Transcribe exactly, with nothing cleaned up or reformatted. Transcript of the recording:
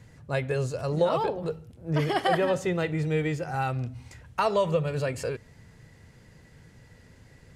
Like there's a lot no. of it. Have you ever seen like these movies? Um, I love them. It was like. So